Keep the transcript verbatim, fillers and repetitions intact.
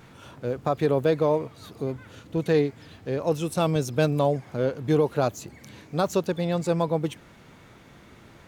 papierowego. Tutaj odrzucamy zbędną biurokrację. Na co te pieniądze mogą być